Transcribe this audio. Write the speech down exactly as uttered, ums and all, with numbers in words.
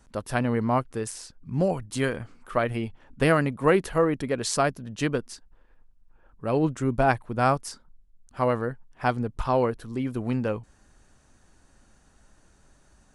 D'Artagnan remarked this. "Mordieu!" cried he. "They are in a great hurry to get a sight of the gibbet." Raoul drew back without, however, having the power to leave the window.